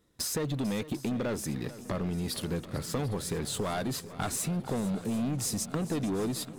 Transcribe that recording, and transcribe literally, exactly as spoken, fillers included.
Sede do M E C em Brasília. Para o ministro da Educação, Rocieli Soares, assim como em índices anteriores,